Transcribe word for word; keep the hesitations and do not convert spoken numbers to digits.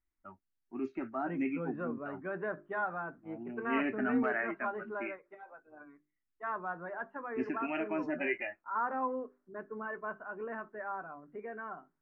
तो और उसके बाद अरे मैगी को गजब भूनता भाई हूँ। गजब, क्या बात की, कितना हाँ, एक सुनने में नंबर इतना आइटम स्वादिष्ट लग बनती रहा है। है, क्या बता रहे हैं। क्या बात भाई। अच्छा भाई एक जैसे बात तुम्हारा सुन कौन लो, सा मैं तरीका है? आ रहा हूँ, मैं तुम्हारे पास अगले हफ्ते आ रहा हूँ, ठीक है ना।